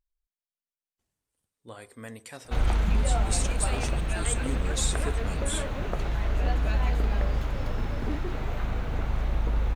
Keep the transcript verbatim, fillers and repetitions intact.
Like many Catholic codes, this translation includes numerous footnotes.